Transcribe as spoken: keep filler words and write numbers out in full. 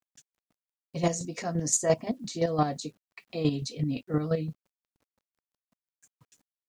It has become the second geologic age in the early